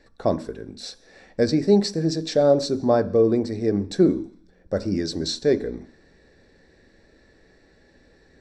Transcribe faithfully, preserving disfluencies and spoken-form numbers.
confidence, as he thinks there is a chance of my bowling to him too, but he is mistaken.